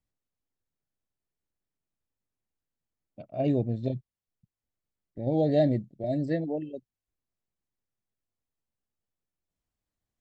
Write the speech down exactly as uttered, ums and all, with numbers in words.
ايوه بالظبط. فهو جامد، فانا زي ما بقول لك.